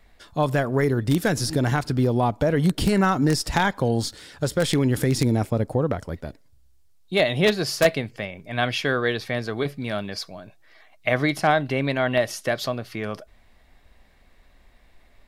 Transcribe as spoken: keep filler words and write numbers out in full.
of that Raider defense is going to have to be a lot better. You cannot miss tackles, especially when you're facing an athletic quarterback like that. Yeah, and here's the second thing, and I'm sure Raiders fans are with me on this one. Every time Damon Arnette steps on the field,